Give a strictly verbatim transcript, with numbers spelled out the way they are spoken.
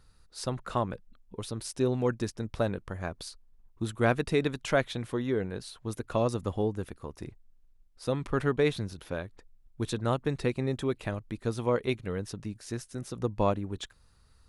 Some comet, or some still more distant planet perhaps, whose gravitative attraction for Uranus was the cause of the whole difficulty. Some perturbations, in fact, which had not been taken into account because of our ignorance of the existence of the body which